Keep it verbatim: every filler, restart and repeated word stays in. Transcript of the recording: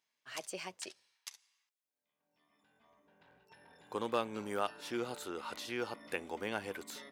はちはち。この番組は周波数 はちじゅうはちてんごメガヘルツ、